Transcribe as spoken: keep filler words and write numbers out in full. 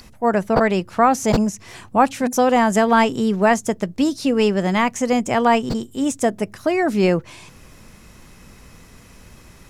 Port Authority crossings. Watch for slowdowns L I E west at the B Q E with an accident. L I E east at the Clearview.